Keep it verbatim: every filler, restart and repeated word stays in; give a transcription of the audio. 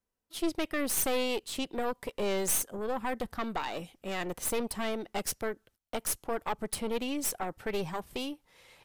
Cheesemakers say cheap milk is a little hard to come by, and at the same time, export export opportunities are pretty healthy,